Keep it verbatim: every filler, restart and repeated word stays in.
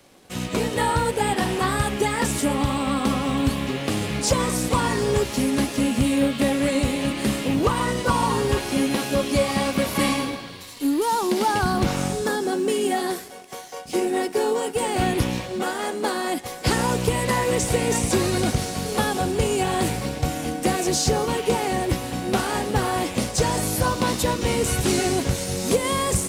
You know that I'm not that strong. Just one look and I can hear the ring. One more look and I forget everything. Whoa, whoa, Mamma Mia, here I go again. My mind, how can I resist you? Mamma Mia, does it show again? My mind, just so much I missed you. Yes.